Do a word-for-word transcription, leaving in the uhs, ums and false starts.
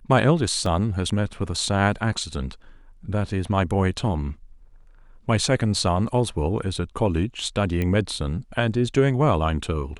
My eldest son has met with a sad accident. That is my boy Tom. My second son, Oswald, is at college studying medicine and is doing well, I'm told.